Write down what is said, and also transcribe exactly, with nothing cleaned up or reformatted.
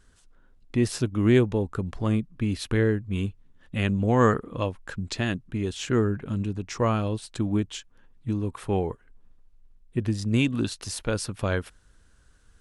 disagreeable complaint be spared me, and more of content be assured under the trials to which you look forward. It is needless to specify